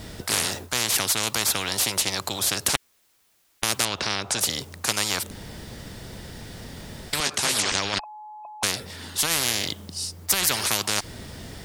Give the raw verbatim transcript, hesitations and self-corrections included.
被小时候被熟人性侵的故事，他拉到他自己可能也，因为他以为他忘，对，所以这种好的